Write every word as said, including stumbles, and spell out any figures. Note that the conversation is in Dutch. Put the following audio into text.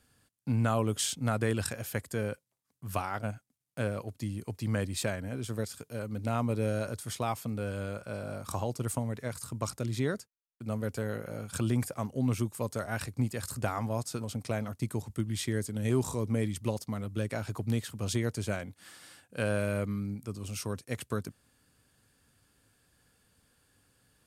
nauwelijks nadelige effecten waren uh, op, die, op die medicijnen. Dus er werd uh, met name de, het verslavende uh, gehalte ervan werd echt gebagatelliseerd. Dan werd er uh, gelinkt aan onderzoek wat er eigenlijk niet echt gedaan was. Er was een klein artikel gepubliceerd in een heel groot medisch blad, maar dat bleek eigenlijk op niks gebaseerd te zijn. Um, dat was een soort expert.